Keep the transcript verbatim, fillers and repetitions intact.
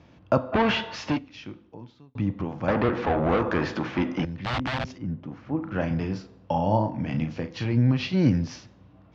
A push stick should also be provided for workers to feed ingredients into food grinders or manufacturing machines.